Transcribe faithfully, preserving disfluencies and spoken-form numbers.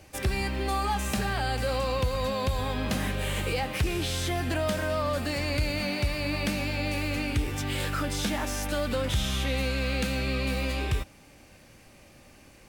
Сквітнула садом, який щедро родить, хоч часто дощі.